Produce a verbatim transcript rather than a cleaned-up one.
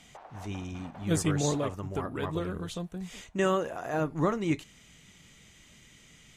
the universe Is he more like of the, more the Riddler Marvel or something? No, uh, Ronan the